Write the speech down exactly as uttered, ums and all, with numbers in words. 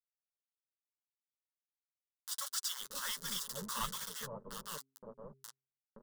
一口にハイブリッドカードフェア。